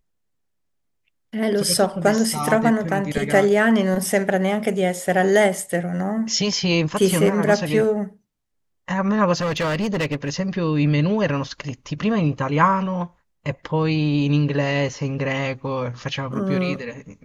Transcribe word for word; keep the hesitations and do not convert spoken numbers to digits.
Eh, lo so, soprattutto quando si d'estate, trovano pieno di tanti ragazzi. italiani non sembra neanche di essere all'estero, no? Sì, sì, Ti infatti a me una sembra cosa che più... eh, a me una cosa che faceva ridere è che per esempio i menu erano scritti prima in italiano e poi in inglese, in greco, e faceva proprio mm, ridere.